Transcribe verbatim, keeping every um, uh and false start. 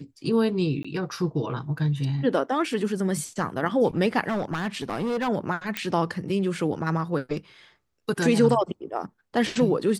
因为你要出国了，我感觉是的，当时就是这么想的，然后我没敢让我妈知道，因为让我妈知道肯定就是我妈妈会不得追究了。到底的，但是对，我就